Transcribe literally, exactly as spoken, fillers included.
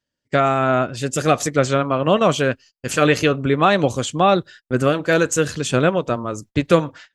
שצריך להפסיק לשלם ארנונה, או שאפשר לחיות בלי מים או חשמל, ודברים כאלה צריך לשלם אותם, אז פתאום